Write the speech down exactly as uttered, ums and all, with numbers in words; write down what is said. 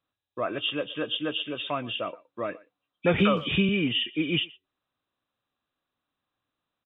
Right. Let's let's let's let's let's find this out. Right. No, he so, he is. He is.